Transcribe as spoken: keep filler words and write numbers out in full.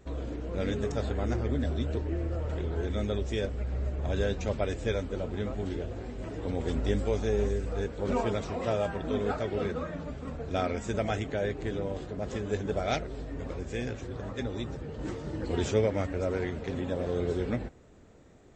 La ley de esta semana es algo inaudito, que el gobierno de Andalucía haya hecho aparecer ante la opinión pública como que en tiempos de, de población asustada por todo lo que está ocurriendo, la receta mágica es que los que más tienen dejen de pagar. Me parece absolutamente inaudito. Por eso vamos a esperar a ver en qué línea va lo del gobierno.